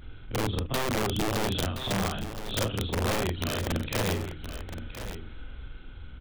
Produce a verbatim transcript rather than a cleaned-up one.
It was a thunderous noise outside, such as the waves make in a cave.